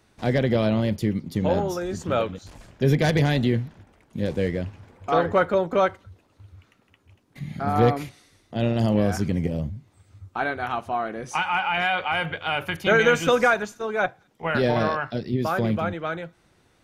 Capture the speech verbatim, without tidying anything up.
I gotta go. I only have two two meds. Holy smokes! There's a guy behind you. Yeah, there you go. Call him quick. Call him quick. Um, Vic, I don't know how well yeah. this is gonna go. I don't know how far it is. I I, I have I have uh, fifteen. There, there's still a guy. There's still a guy. Where? Yeah, where, where, where? Uh, he was behind you. Behind you. Behind you.